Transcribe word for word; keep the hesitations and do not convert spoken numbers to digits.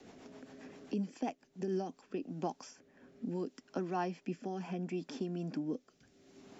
In fact, the lock break box would arrive before Henry came in to work.